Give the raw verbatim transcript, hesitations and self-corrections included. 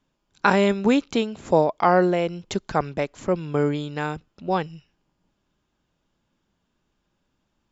I am waiting for Arland to come back from Marina one